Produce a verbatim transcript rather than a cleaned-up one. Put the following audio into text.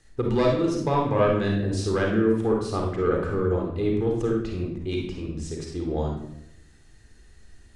The bloodless bombardment and surrender of Fort Sumter occurred on April thirteenth, eighteen sixty-one.